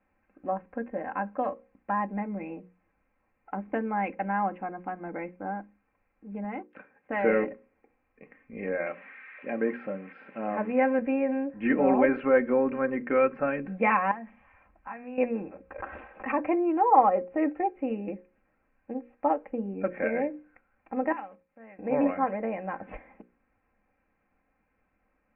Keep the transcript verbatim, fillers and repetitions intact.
last put it. I've got bad memory. I'll spend like an hour trying to find my bracelet, you know? So, so yeah, that makes sense. Um, have you ever been... Do you robbed? always wear gold when you go outside? Yes. I mean, how can you not? It's so pretty and sparkly. Okay. You know? I'm a girl, so maybe All you right. can't relate in that sense.